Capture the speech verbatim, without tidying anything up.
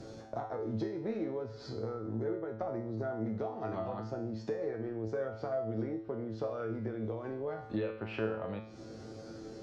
Uh, J B was, uh, everybody thought he was going to be gone, and uh-huh. all of a sudden he stayed. I mean, was there a sigh of relief when you saw that he didn't go anywhere? Yeah, for sure. I mean,